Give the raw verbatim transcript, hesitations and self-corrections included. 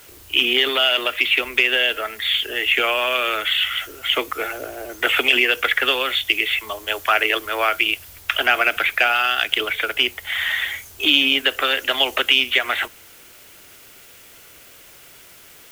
I l'afició em ve de, doncs, jo soc de família de pescadors, diguéssim, el meu pare i el meu avi anaven a pescar aquí a l'Estartit, i de, de molt petit ja m'ha